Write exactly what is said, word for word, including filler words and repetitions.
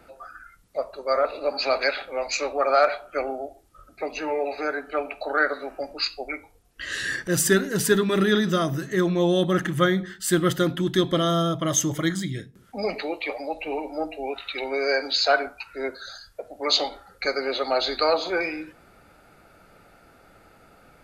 Portanto, agora vamos lá ver, vamos aguardar pelo, pelo desenvolver e pelo decorrer do concurso público. A ser, a ser uma realidade, é uma obra que vem ser bastante útil para a, para a sua freguesia. Muito útil, muito, muito útil. É necessário porque a população cada vez é mais idosa e